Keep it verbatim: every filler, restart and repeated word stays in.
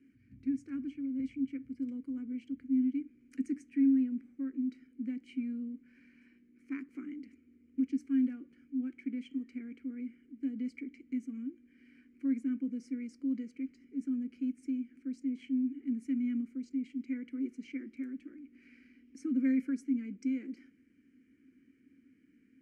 to establish a relationship with the local Aboriginal community. It's extremely important that you fact find, which is find out what traditional territory the district is on. For example, the Surrey School District is on the Katzie First Nation and the Semiahmoo First Nation territory. It's a shared territory. So the very first thing I did